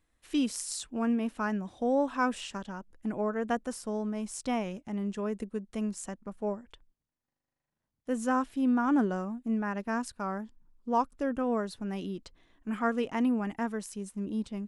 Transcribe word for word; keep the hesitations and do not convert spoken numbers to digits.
Feasts one may find the whole house shut up, in order that the soul may stay and enjoy the good things set before it. The Zafi Manalo in Madagascar lock their doors when they eat, and hardly anyone ever sees them eating.